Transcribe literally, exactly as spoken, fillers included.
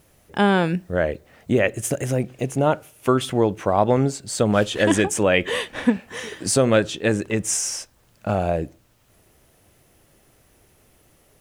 Um, right. Yeah, it's it's like it's not first world problems so much as it's like so much as it's uh,